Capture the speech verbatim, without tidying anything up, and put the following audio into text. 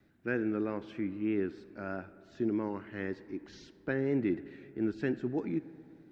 That in the last few years, uh, cinema has expanded in the sense of what you